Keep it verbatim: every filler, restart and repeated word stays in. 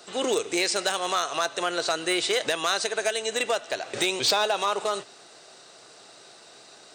ගුරුවරු. ඒ සඳහා මම අමාත්‍ය මණ්ඩල සංදේශය දැන් මාසයකට කලින් ඉදිරිපත් කළා. ඉතින් විශාල අමාරුකම්